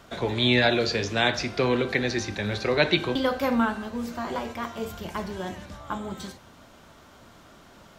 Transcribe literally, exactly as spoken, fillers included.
comida, los snacks y todo lo que necesita nuestro gatico. Y lo que más me gusta de Laika es que ayudan a muchos